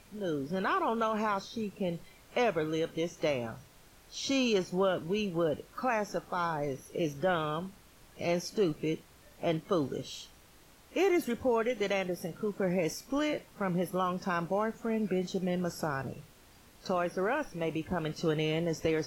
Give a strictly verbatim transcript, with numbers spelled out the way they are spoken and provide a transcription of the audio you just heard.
news, and I don't know how she can ever live this down. She is what we would classify as, as dumb and stupid and foolish. It is reported that Anderson Cooper has split from his longtime boyfriend, Benjamin Massani. Toys R Us may be coming to an end as they are